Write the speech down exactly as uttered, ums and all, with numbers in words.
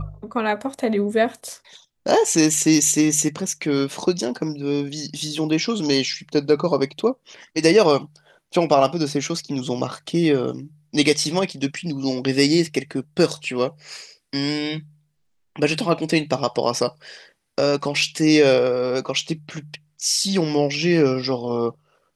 quand la porte elle est ouverte. Ah, c'est c'est- c'est- c'est presque freudien comme de vi- vision des choses, mais je suis peut-être d'accord avec toi. Et d'ailleurs, euh, tu vois, on parle un peu de ces choses qui nous ont marqués euh, négativement et qui depuis nous ont réveillé quelques peurs, tu vois. Hmm, bah, je vais te raconter une par rapport à ça. Euh, quand j'étais euh, quand j'étais plus petit, on mangeait euh, genre.